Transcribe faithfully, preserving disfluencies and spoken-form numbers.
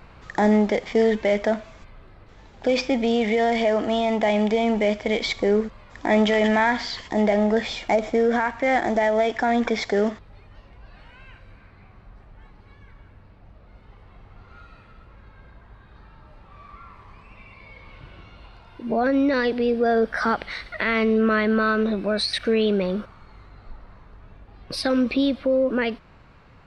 and it feels better. Place to Be really helped me and I'm doing better at school. I enjoy maths and English. I feel happier and I like coming to school. One night we woke up and my mum was screaming. Some people might